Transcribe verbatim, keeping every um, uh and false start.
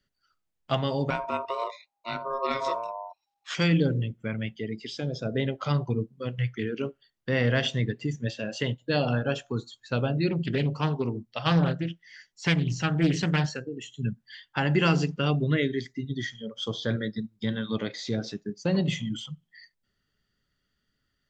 Ama o benden değil. Yani birazcık şöyle örnek vermek gerekirse mesela benim kan grubum örnek veriyorum. B R H negatif mesela seninki de A R H pozitif. Mesela ben diyorum ki benim kan grubum daha nadir. Sen insan değilsen ben senden üstünüm. Hani birazcık daha buna evrildiğini düşünüyorum sosyal medyanın genel olarak siyasete. Sen ne düşünüyorsun?